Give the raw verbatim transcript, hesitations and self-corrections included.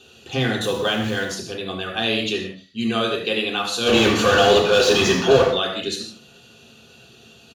parents or grandparents, depending on their age, and you know that getting enough sodium for an older person is important. Like you just